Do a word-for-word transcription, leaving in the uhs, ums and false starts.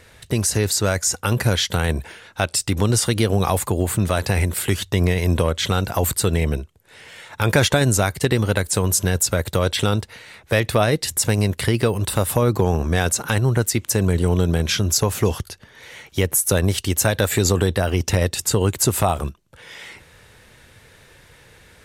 Flüchtlingshilfswerks Ankerstein hat die Bundesregierung aufgerufen, weiterhin Flüchtlinge in Deutschland aufzunehmen. Ankerstein sagte dem Redaktionsnetzwerk Deutschland, weltweit zwängen Kriege und Verfolgung mehr als hundertsiebzehn Millionen Menschen zur Flucht. Jetzt sei nicht die Zeit dafür, Solidarität zurückzufahren.